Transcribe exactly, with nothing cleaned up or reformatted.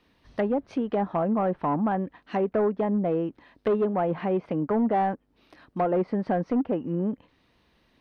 第一次嘅海外訪問係到印尼，被認為係成功嘅。莫里遜上星期五